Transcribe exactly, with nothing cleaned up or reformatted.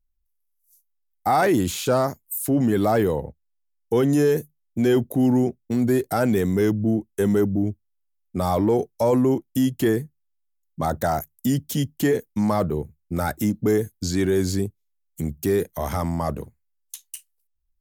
Aisha Funmilayo, onye na-ekwuru ndị a na-emegbu emegbu na-alụ ọlụ ike maka ikike mmadụ na ikpe ziri ezi nke ọha mmadụ.